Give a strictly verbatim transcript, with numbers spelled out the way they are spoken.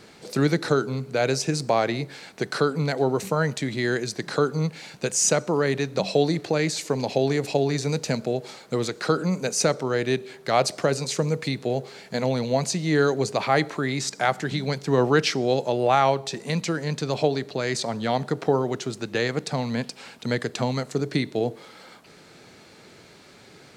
through the curtain, that is his body. The curtain that we're referring to here is the curtain that separated the holy place from the Holy of Holies in the temple. There was a curtain that separated God's presence from the people, and only once a year was the high priest, after he went through a ritual, allowed to enter into the holy place on Yom Kippur, which was the Day of Atonement, to make atonement for the people.